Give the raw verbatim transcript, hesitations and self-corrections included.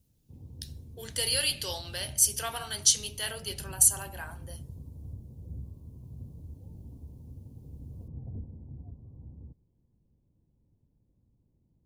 Ulteriori tombe si trovano nel cimitero dietro la Sala Grande.